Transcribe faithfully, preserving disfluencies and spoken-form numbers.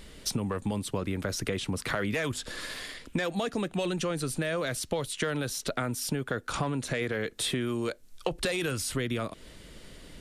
a number of months while the investigation was carried out. Now, Michael McMullen joins us now, a sports journalist and snooker commentator, to update us really on